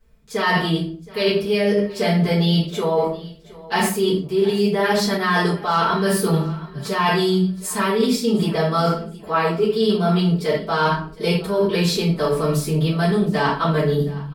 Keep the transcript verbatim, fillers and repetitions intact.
ꯆꯥꯒꯤ ꯀꯩꯊꯦꯜ ꯆꯟꯗꯅꯤ ꯆꯧꯛ ꯑꯁꯤ ꯗꯤꯜꯂꯤꯗ ꯁꯅꯥ ꯂꯨꯄꯥ ꯑꯃꯁꯨꯡ ꯖꯔꯤ ꯁꯥꯔꯤꯁꯤꯡꯒꯤꯗꯃꯛ ꯈ꯭ꯋꯥꯏꯗꯒꯤ ꯃꯃꯤꯡ ꯆꯠꯄ ꯂꯩꯊꯣꯛ ꯂꯩꯁꯤꯟ ꯇꯧꯐꯝꯁꯤꯡꯒꯤ ꯃꯅꯨꯡꯗ ꯑꯃꯅꯤ꯫